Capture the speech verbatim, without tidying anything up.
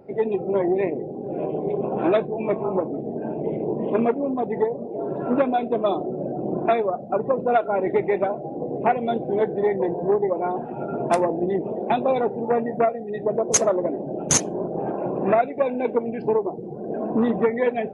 كان يسمع إليه أنا أمتي أمتي أمتي أمتي إذا ما أنت ما أيوة أرسل سلاك عليك كذا هل من سنجرين من جودي ولا أو مني أنت رسول الله باري مني كذا كذا لكنا مالك أنك من الشرطة نيجينا